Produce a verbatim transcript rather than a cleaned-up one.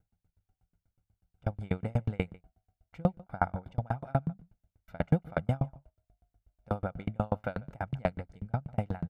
Trong nhiều đêm liền, rút vào trong áo ấm và rút vào nhau, tôi và Pino vẫn cảm nhận được những ngón tay lạnh